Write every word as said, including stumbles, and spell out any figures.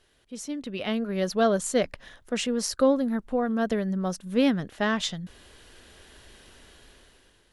She seemed to be angry as well as sick, for she was scolding her poor mother in the most vehement fashion.